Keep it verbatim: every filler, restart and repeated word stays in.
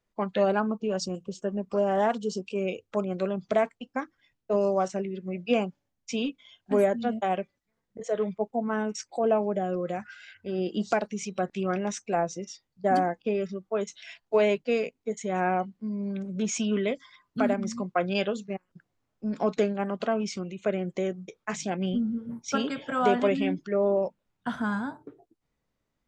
con toda la motivación que usted me pueda dar. Yo sé que poniéndolo en práctica, todo va a salir muy bien, ¿sí? Voy a Así es. tratar de ser un poco más colaboradora eh, y participativa en las clases, ya que eso pues puede que, que sea mm, visible para mis Ujú, compañeros, vean, mm, o tengan otra visión diferente de- hacia mí, ujú. ¿sí? Porque De, por probablemente, ejemplo, ajá,